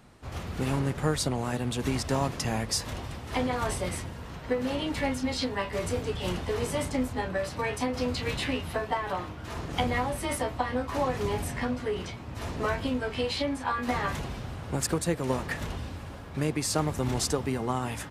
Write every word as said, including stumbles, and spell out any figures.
The only personal items are these dog tags. Analysis. Remaining transmission records indicate the Resistance members were attempting to retreat from battle. Analysis of final coordinates complete. Marking locations on map. Let's go take a look. Maybe some of them will still be alive.